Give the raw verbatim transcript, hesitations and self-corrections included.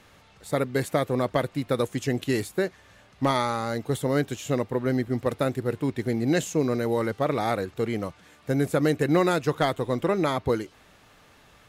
sarebbe stata una partita da ufficio inchieste, ma in questo momento ci sono problemi più importanti per tutti, quindi nessuno ne vuole parlare. Il Torino tendenzialmente non ha giocato contro il Napoli,